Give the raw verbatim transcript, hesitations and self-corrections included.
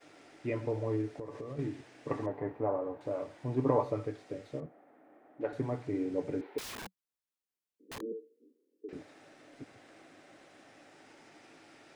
tiempo muy corto y porque me quedé clavado. O sea, un libro bastante extenso. Lástima que lo presté.